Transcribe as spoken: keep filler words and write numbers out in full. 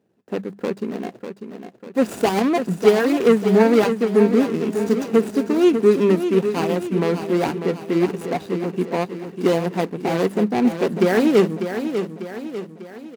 type of protein in it. Protein in it. For some, dairy is more reactive than gluten. Statistically, gluten is the highest, most reactive food, especially for people dealing with hypothyroid symptoms. But dairy is dairy is dairy is dairy.